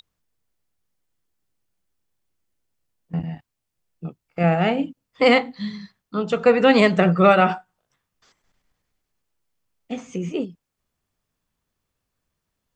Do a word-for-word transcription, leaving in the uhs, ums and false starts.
Eh, ok. Non ci ho capito niente ancora. Eh sì, sì.